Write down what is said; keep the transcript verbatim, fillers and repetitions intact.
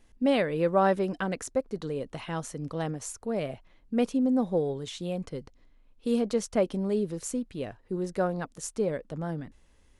Mary, arriving unexpectedly at the house in Glamis Square, met him in the hall as she entered. He had just taken leave of Sepia, who was going up the stair at the moment.